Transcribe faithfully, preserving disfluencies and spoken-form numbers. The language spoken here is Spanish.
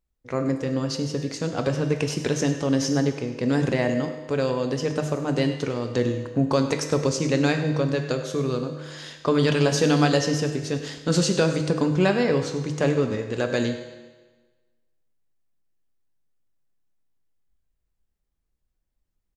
Realmente no es ciencia ficción, a pesar de que sí presenta un escenario que, que no es real, ¿no? Pero de cierta forma dentro de un contexto posible, no es un concepto absurdo, ¿no? Como yo relaciono más la ciencia ficción. No sé si tú has visto Conclave o supiste algo de, de la peli.